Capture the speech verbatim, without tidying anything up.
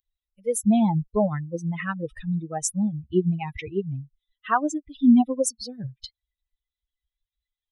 If this man, Thorn, was in the habit of coming to West Lynne evening after evening, how was it that he never was observed?